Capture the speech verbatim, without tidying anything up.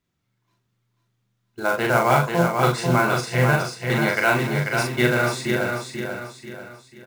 Ladera abajo, próxima a las eras, Peña Grande, Piedras, Piedras, Piedras.